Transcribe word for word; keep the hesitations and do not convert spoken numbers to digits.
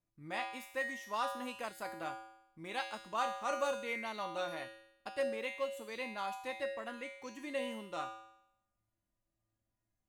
ਮੈਂ ਇਸ 'ਤੇ ਵਿਸ਼ਵਾਸ ਨਹੀਂ ਕਰ ਸਕਦਾ! ਮੇਰਾ ਅਖ਼ਬਾਰ ਹਰ ਵਾਰ ਦੇਰ ਨਾਲ ਆਉਂਦਾ ਹੈ, ਅਤੇ ਮੇਰੇ ਕੋਲ ਸਵੇਰੇ ਨਾਸ਼ਤੇ ਅਤੇ ਪੜ੍ਹਨ ਲਈ ਕੁਝ ਵੀ ਨਹੀਂ ਹੁੰਦਾ।